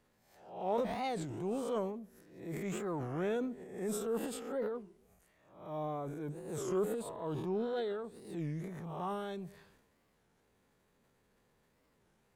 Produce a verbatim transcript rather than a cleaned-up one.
All it has dual zone. It features a rim and surface trigger. Uh, the, the surface are dual layer, so you can combine